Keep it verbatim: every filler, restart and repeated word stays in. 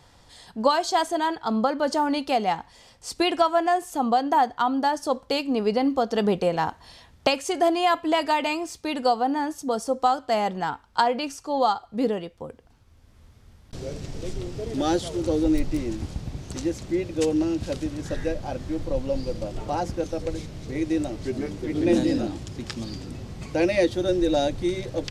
गोय शासनान अंमलबजावणी केल्या स्पीड गव्हर्नन्स संबंधात आमदार सोपटेक निवेदन पत्र भेटयला। टॅक्सी धनी आपल्या गाड्यांक स्पीड गव्हर्नन्स बसोवपाक तयार ना। RDX Goa bureau report. March two thousand eighteen जे स्पीड गव्हर्नन्स खातीर जे सद्या आरटीओ प्रॉब्लेम करता पास करता पण हे दिना फिटनेस दिना ताणें एश्युरन्स दिला की